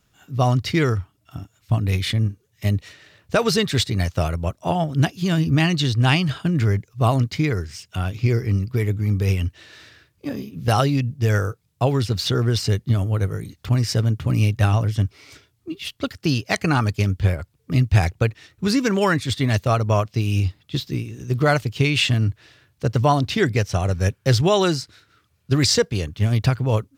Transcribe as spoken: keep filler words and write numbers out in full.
volunteer uh, foundation. And that was interesting, I thought, about all, you know, he manages nine hundred volunteers uh, here in Greater Green Bay. And, you know, he valued their hours of service at, you know, whatever, twenty-seven dollars, twenty-eight dollars. And you just look at the economic impact. impact. But it was even more interesting, I thought, about the just the, the gratification that the volunteer gets out of it, as well as the recipient. You know, you talk about